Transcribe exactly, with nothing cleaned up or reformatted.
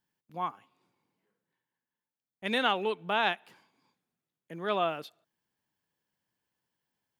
Why? And then I look back and realize